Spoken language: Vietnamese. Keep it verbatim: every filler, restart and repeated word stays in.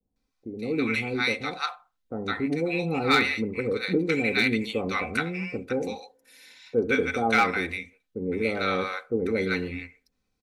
Thì nói liền hai tòa tháp. Tầng thứ bốn mươi hai mình có thể đứng trên này để nhìn toàn cảnh thành phố. Từ cái độ cao này thì mình nghĩ là tôi nghĩ là